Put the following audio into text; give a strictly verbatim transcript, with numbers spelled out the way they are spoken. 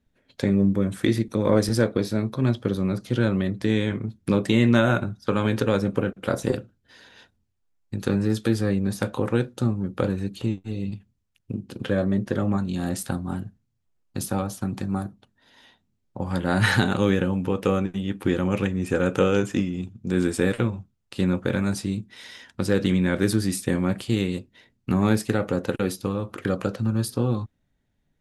Tengo un buen físico. A veces se acuestan con las personas que realmente no tienen nada, solamente lo hacen por el placer. Entonces, pues ahí no está correcto. Me parece que eh, realmente la humanidad está mal, está bastante mal. Ojalá hubiera un botón y pudiéramos reiniciar a todos y desde cero, que no operan así. O sea, eliminar de su sistema que no es que la plata lo es todo, porque la plata no lo es todo.